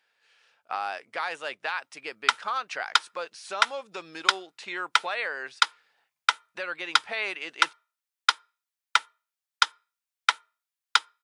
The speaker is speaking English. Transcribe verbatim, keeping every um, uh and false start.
uh, guys like that to get big contracts. But some of the middle tier players that are getting paid, it, it